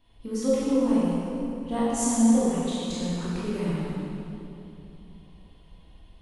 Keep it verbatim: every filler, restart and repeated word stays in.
He was looking away, but at the sound of the latch he turned quickly round.